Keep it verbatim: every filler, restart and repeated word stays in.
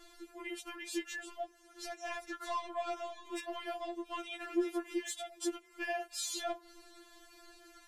When he was thirty-six years old, and after Colorado, we won all the money and everything from Houston to the Mets. Yep.